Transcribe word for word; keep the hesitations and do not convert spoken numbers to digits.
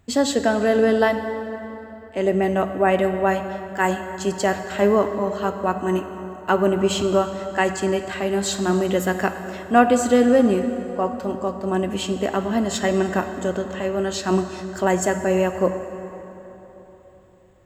Isa Shikang railway line element of wide wide kai chichar highway o hakwak mani agoni bishingo kai chine thaino sonami rajaka North East Railway ni kokthom koktomani bishingte abohaina saimanka joto thaiwana samang khlaijak bayako